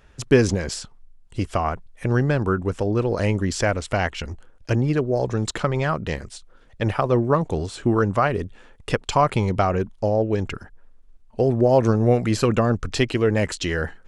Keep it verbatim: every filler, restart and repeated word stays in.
It's business, he thought, and remembered with a little angry satisfaction Anita Waldron's coming out dance, and how the Runkles, who were invited, kept talking about it all winter. Old Waldron won't be so darn particular next year,